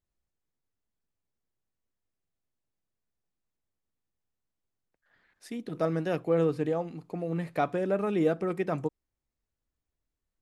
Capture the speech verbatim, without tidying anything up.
Sí, totalmente de acuerdo. Sería un- como un escape de la realidad, pero que tampoco